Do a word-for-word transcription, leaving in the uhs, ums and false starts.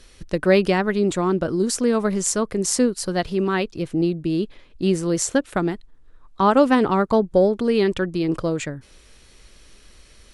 the grey gabardine drawn but loosely over his silken suit so that he might, if need be, easily slip from it, Otto van Arkel boldly entered the enclosure.